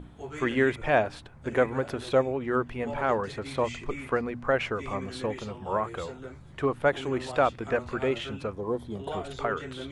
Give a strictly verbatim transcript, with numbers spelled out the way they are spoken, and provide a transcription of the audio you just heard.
For years past, the governments of several European powers have sought to put friendly pressure upon the Sultan of Morocco to effectually stop the depredations of the Riffian Coast pirates.